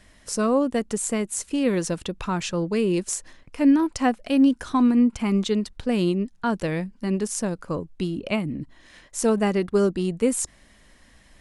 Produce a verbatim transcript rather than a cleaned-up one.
so that the said spheres of the partial waves cannot have any common tangent plane other than the circle B N, so that it will be this